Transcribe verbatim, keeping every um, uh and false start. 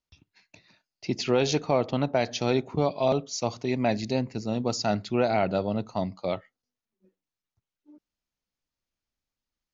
تیتراژ کارتون بچه‌های کوه آلپ ساخته مجید انتظامی با سنتور اردوان کامکار.